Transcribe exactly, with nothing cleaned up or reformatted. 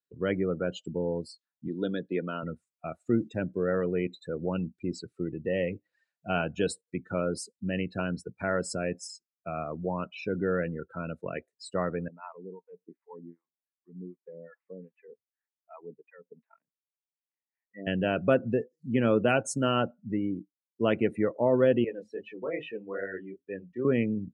regular vegetables. You limit the amount of uh, fruit temporarily to one piece of fruit a day, uh, just because many times the parasites uh, want sugar, and you're kind of like starving them out a little bit before you remove their furniture uh, with the turpentine. And uh, but the, you know that's not the like if you're already in a situation where you've been doing